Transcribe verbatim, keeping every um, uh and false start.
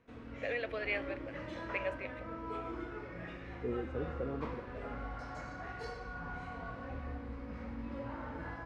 También lo podrías ver cuando tengas tiempo. Eh, ¿sabes?